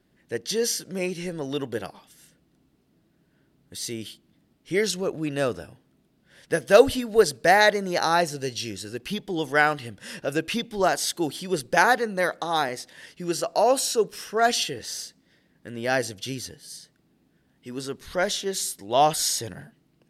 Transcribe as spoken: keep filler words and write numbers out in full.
that just made him a little bit off. You see, here's what we know, though. That though he was bad in the eyes of the Jews, of the people around him, of the people at school, he was bad in their eyes, he was also precious in the eyes of Jesus. He was a precious lost sinner